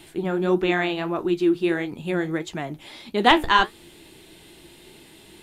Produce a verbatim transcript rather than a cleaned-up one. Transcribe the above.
you know, no bearing on what we do here in here in Richmond. You know, that's absolutely